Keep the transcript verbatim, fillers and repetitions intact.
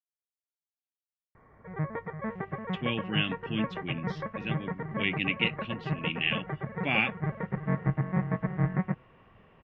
twelve round points wins. Is that what we're going to get constantly now? But